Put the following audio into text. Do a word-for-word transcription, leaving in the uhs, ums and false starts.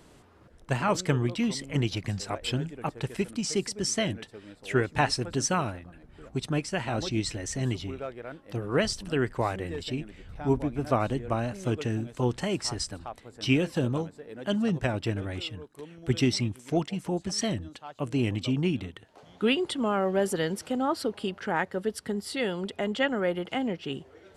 The house can reduce energy consumption up to fifty-six percent through a passive design, which makes the house use less energy. The rest of the required energy will be provided by a photovoltaic system, geothermal and wind power generation, producing forty-four percent of the energy needed. Green Tomorrow residents can also keep track of its consumed and generated energy.